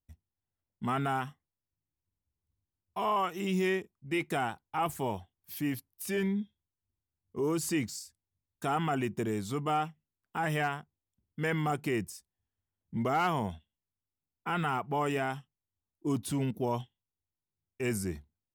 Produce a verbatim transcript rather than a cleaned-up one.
mana ọ ihe dịka afọ fifteen oh six ka a malitere zụba ahịa Main Market, mgbe ahụ a na-akpọ ya Otu Nkwọ Eze.